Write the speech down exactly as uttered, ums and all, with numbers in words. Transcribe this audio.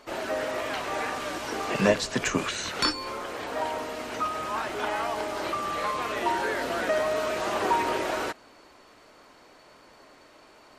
And that's the truth.